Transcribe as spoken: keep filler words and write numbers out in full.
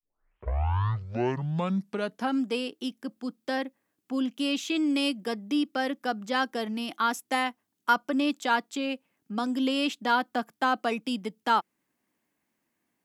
वर्मन प्रथम दे इक पुत्तर पुलकेशिन ने गद्दी पर कब्जा करने आस्तै अपने चाचे मंगलेश दा तख्ता पलटी दित्ता।